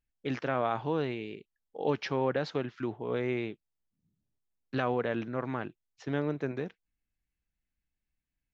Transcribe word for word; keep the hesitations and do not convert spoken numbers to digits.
el trabajo de ocho horas o el flujo de laboral normal. ¿Se me hago entender?